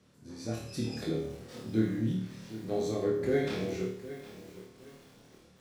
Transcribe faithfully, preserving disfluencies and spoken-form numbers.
des articles de lui dans un recueil dont je